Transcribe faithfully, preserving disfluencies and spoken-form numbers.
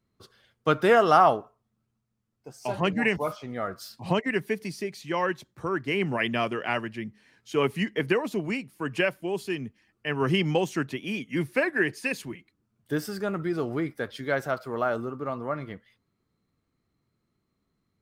but they allowed the one hundred rushing yards, one hundred fifty-six yards per game right now. They're averaging. So if you if there was a week for Jeff Wilson and Raheem Mostert to eat, you figure it's this week. This is going to be the week that you guys have to rely a little bit on the running game.